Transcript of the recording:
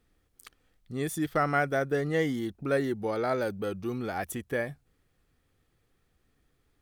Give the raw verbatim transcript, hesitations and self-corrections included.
Nyi si ƒe amadede nye ɣi kple yibɔ la le gbe ɖum le ati te.